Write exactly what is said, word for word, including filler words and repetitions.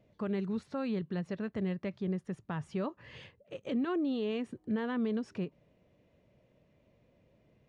con el gusto y el placer de tenerte aquí en este espacio. Eh, Noni es nada menos que